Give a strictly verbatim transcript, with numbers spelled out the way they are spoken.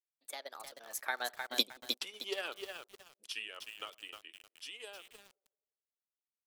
Devin, also known as Karma. D M, G M, not D M D. G M.